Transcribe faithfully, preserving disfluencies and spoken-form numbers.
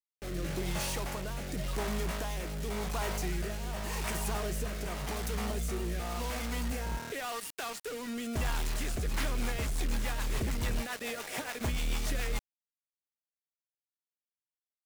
Понял бы еще фанаты, помню, тает, думаю, потерял. Казалось, отработан материал. Но у меня, я устал, что у меня есть влюбленная семья, и мне надо ее кормить.